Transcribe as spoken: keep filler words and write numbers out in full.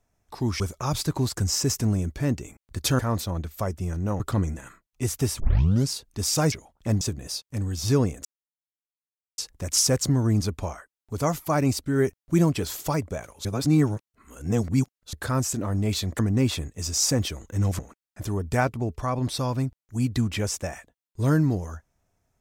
Crucial. With obstacles consistently impending, determination counts on to fight the unknown, overcoming them. It's this decisiveness and decisiveness and resilience that sets Marines apart. With our fighting spirit, we don't just fight battles. Near, and then we constant our nation's determination is essential in overall. And through adaptable problem solving, we do just that. Learn more